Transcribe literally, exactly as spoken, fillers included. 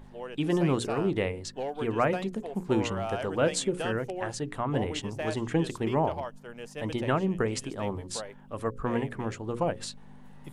Even in those early days, he arrived at the conclusion that the lead-sulfuric acid combination was intrinsically wrong and did not embrace the elements of a permanent commercial device.